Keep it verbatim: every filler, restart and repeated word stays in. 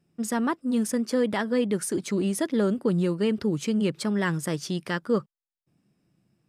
Ra mắt nhưng sân chơi đã gây được sự chú ý rất lớn của nhiều game thủ chuyên nghiệp trong làng giải trí cá cược.